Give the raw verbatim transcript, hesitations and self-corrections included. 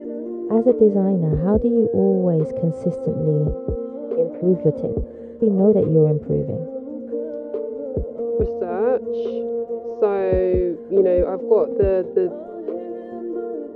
As a designer, how do you always consistently improve your technique? You know that you're improving. Research. So, you know, I've got the, the